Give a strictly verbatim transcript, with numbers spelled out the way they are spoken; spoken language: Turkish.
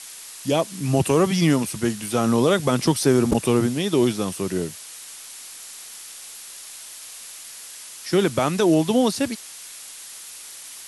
Ya motora biniyor musun peki düzenli olarak? Ben çok severim motora binmeyi de o yüzden soruyorum. Şöyle bende oldum olsa hep